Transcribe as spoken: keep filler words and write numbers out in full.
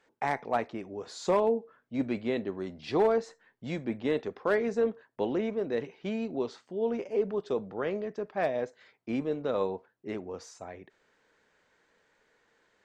act like it was so. You begin to rejoice. You begin to praise him, believing that he was fully able to bring it to pass, even though it was sight